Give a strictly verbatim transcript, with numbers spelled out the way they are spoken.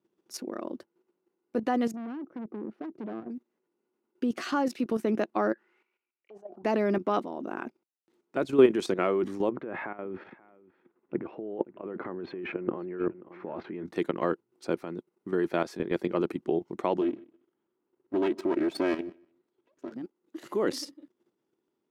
world. But then is not critically reflected on because people think that art is like better and above all that. That's really interesting. I would love to have, have like a whole like, other conversation on your philosophy and take on art, because I find it very fascinating. I think other people would probably relate to what you're saying. Of course.